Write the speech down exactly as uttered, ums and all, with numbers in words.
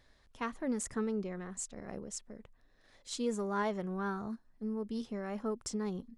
"Catherine is coming, dear master," I whispered. "She is alive and well, and will be here, I hope, tonight.